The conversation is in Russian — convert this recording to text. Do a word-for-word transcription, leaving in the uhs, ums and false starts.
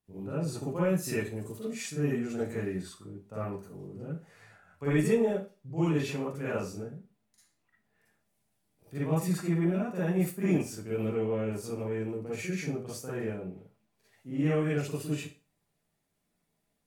да, закупает технику, в том числе и южнокорейскую, танковую. Да. Поведение более чем отвязное. Прибалтийские Эмираты, они в принципе нарываются на военную пощечину постоянно. И я уверен, что в случае